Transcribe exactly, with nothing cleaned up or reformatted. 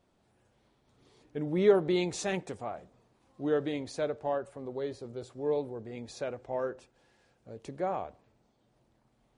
And we are being sanctified. We are being set apart from the ways of this world. We're being set apart uh, to God.